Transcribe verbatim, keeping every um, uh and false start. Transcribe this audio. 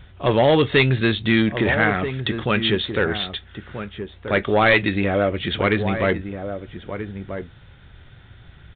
Of all the things this dude could have to quench his thirst, like why does he have apple juice? Why doesn't he buy? Why doesn't he buy?